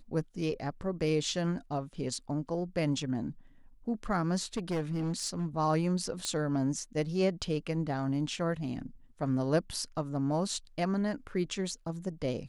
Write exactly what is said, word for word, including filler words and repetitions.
with the approbation of his uncle Benjamin, who promised to give him some volumes of sermons that he had taken down in shorthand from the lips of the most eminent preachers of the day.